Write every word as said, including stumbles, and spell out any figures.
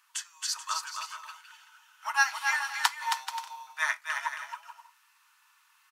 to some other people. When I hear people that don't